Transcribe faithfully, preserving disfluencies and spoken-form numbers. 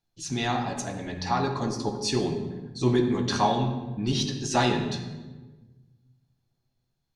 nichts mehr als eine mentale Konstruktion, somit nur Traum, nicht seiend.